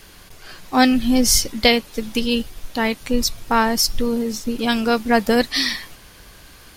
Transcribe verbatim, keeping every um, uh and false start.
On his death the titles passed to his younger brother,